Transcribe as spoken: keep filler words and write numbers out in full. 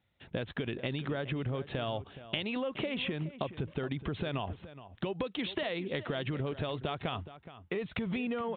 That's good at any Graduate Hotel, any location, up to thirty percent off. Go book your stay at graduate hotels dot com. It's Covino